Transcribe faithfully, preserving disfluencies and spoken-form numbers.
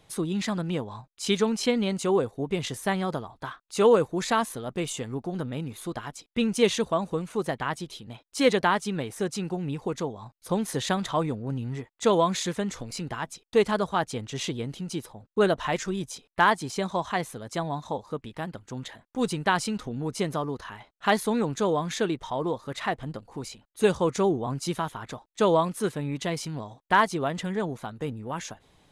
素殷商的灭亡，其中千年九尾狐便是三妖的老大。九尾狐杀死了被选入宫的美女苏妲己，并借尸还魂附在妲己体内，借着妲己美色进宫迷惑纣王。从此商朝永无宁日。纣王十分宠幸妲己，对他的话简直是言听计从。为了排除异己，妲己先后害死了姜王后和比干等忠臣，不仅大兴土木建造露台，还怂恿纣王设立炮烙和菜盆等酷刑。最后周武王激发伐纣，纣王自焚于摘星楼。妲己完成任务反被女娲甩。